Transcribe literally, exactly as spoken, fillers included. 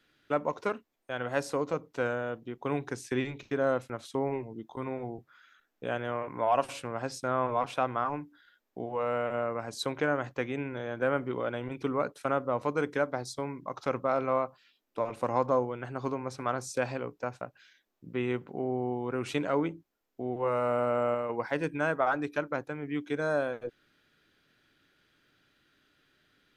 كلاب اكتر. يعني بحس قطط آه، بيكونوا مكسرين كده في نفسهم، وبيكونوا يعني ما اعرفش، ما بحس ان انا ما بعرفش العب معاهم، وبحسهم كده محتاجين يعني دايما بيبقوا نايمين طول الوقت. فانا بفضل الكلاب، بحسهم اكتر بقى اللي هو بتوع الفرهضه، وان احنا ناخدهم مثلا معانا الساحل وبتاع، فبيبقوا روشين قوي. و... وحته ان انا يبقى عندي كلب اهتم بيه وكده،